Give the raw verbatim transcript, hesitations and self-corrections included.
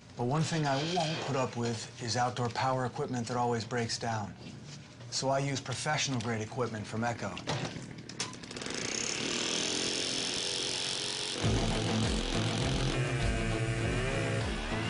But one thing I won't put up with is outdoor power equipment that always breaks down. So I use professional-grade equipment from Echo.